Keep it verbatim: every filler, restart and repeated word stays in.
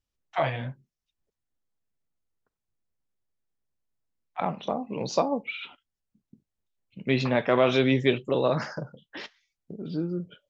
Ah, é? Ah, não sabes, não sabes. Imagina, acabas a viver para lá. Jesus.